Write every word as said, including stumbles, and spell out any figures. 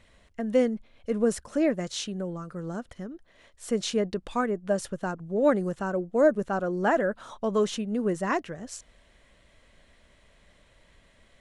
And then it was clear that she no longer loved him, since she had departed thus without warning, without a word, without a letter, although she knew his address.